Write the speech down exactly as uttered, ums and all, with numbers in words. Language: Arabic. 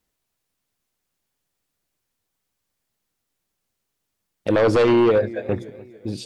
اللي هو زي